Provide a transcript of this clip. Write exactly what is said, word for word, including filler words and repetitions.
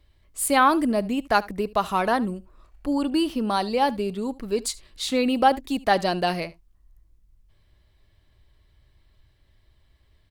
ਸਿਆਂਗ ਨਦੀ ਤੱਕ ਦੇ ਪਹਾੜਾਂ ਨੂੰ ਪੂਰਬੀ ਹਿਮਾਲਿਆ ਦੇ ਰੂਪ ਵਿੱਚ ਸ਼੍ਰੇਣੀਬੱਧ ਕੀਤਾ ਜਾਂਦਾ ਹੈ।